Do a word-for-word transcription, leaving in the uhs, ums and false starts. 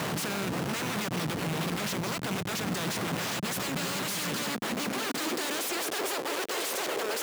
Це неймовірна допомога, дуже велика, ми дуже вдячні.